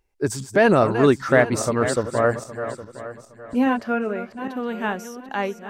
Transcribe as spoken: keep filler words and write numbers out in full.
It's been a really crappy summer so far. Yeah, totally. It totally has. I